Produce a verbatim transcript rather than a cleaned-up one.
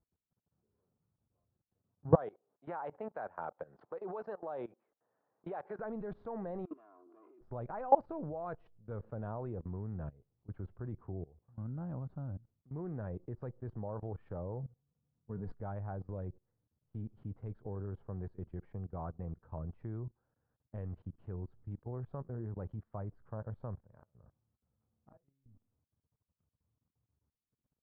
Right. Yeah, I think that happens, but it wasn't like, yeah, because I mean, there's so many now. Like, I also watched the finale of Moon Knight, which was pretty cool. Moon Knight? What's that? Moon Knight. It's like this Marvel show where this guy has like, he he takes orders from this Egyptian god named Khonshu, and he kills people or something, or like he fights crime or something. I don't know.